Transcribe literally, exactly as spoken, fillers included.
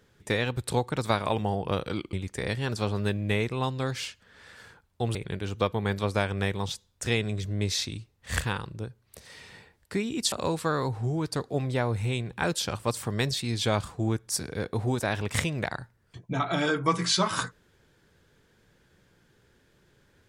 militairen betrokken. Dat waren allemaal uh, militairen. En het was aan de Nederlanders om te. Dus op dat moment was daar een Nederlandse trainingsmissie gaande. Kun je iets over hoe het er om jou heen uitzag? Wat voor mensen je zag, hoe het, uh, hoe het eigenlijk ging daar? Nou, uh, wat ik zag...